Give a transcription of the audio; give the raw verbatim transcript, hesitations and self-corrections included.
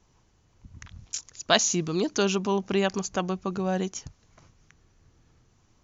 Спасибо, мне тоже было приятно с тобой поговорить.